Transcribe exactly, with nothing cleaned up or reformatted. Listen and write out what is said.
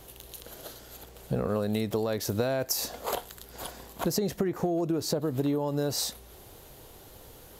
I don't really need the legs of that. This thing's pretty cool. We'll do a separate video on this.